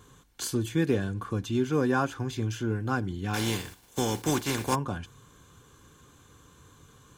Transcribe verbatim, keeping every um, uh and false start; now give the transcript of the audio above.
此缺点可及热压成型式纳米压印或步进光感。